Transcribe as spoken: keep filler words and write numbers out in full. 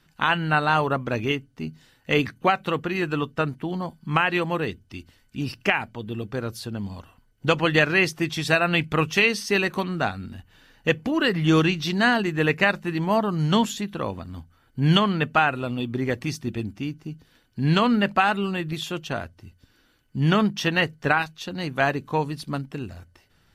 Anna Laura Braghetti e il quattro aprile dell'ottantuno Mario Moretti, il capo dell'Operazione Moro. Dopo gli arresti ci saranno i processi e le condanne. Eppure gli originali delle carte di Moro non si trovano. Non ne parlano i brigatisti pentiti, non ne parlano i dissociati. Non ce n'è traccia nei vari covi smantellati.